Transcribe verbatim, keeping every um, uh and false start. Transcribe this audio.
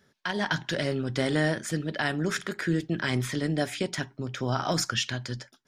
Alle aktuellen Modelle sind mit einem luftgekühlten Einzylinder-Viertaktmotor ausgestattet.